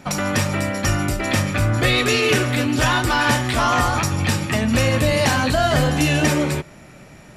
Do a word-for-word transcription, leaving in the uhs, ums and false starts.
Baby, you can drive my car, and maybe I love you.